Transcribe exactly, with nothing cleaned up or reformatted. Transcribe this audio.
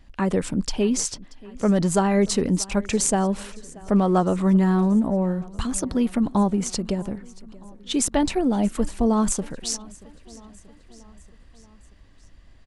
either from taste, from a desire to instruct herself, from a love of renown, or possibly from all these together. She spent her life with philosophers.